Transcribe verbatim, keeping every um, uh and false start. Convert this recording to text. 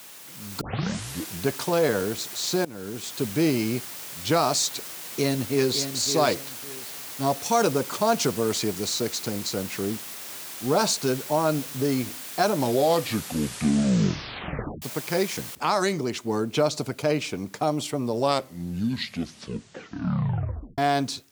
God declares sinners to be just in His in sight. His. Now, part of the controversy of the sixteenth century rested on the etymological justification. Our English word, justification, comes from the Latin justificare. And